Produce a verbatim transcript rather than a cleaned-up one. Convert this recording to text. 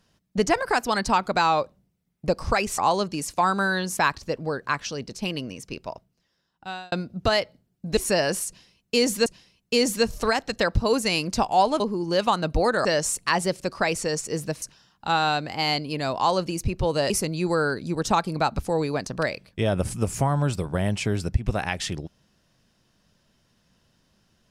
The Democrats want to talk about the crisis, all of these farmers, the fact that we're actually detaining these people. Um, but this is, is the is the threat that they're posing to all of people who live on the border, this as if the crisis is the um, and, you know, all of these people that Jason, you were you were talking about before we went to break. Yeah, the the farmers, the ranchers, the people that actually